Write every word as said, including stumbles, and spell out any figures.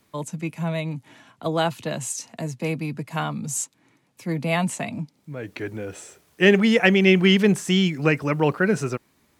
to becoming a leftist as Baby becomes through dancing. My goodness. And we, I mean, and we even see like liberal criticism.